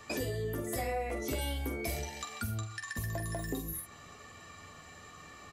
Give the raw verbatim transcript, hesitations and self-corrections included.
Team searching.